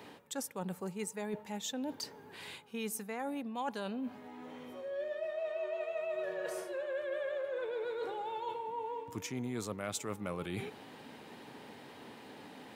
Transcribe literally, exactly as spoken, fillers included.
just wonderful. He's very passionate. He's very modern. Puccini is a master of melody.